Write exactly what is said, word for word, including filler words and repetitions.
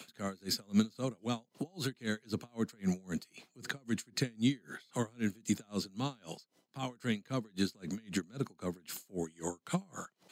cars they sell in Minnesota. Well, Walser Care is a powertrain warranty with coverage for ten years or one hundred fifty thousand miles. Powertrain coverage is like major medical coverage for your car.